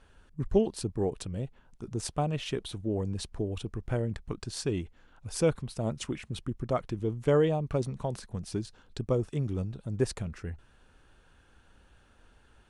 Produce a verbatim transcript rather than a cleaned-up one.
Reports are brought to me that the Spanish ships of war in this port are preparing to put to sea, a circumstance which must be productive of very unpleasant consequences to both England and this country.